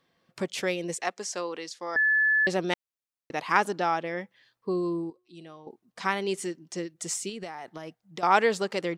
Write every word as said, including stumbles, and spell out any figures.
portray in this episode is for there's a man that has a daughter who, you know, kind of needs to, to to see that like daughters look at their